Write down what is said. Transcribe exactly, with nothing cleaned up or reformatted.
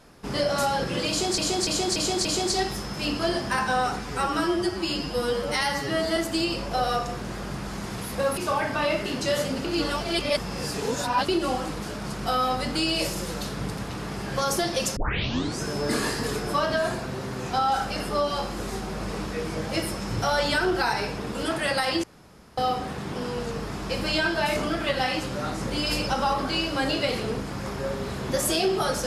The uh, relationship, relationships people uh, among the people as well as the uh, uh, taught by a teacher in the you know have been known uh, with the personal experience. Further, uh, if uh, if a young guy do not realize uh, if a young guy do not realize the about the money value, the same person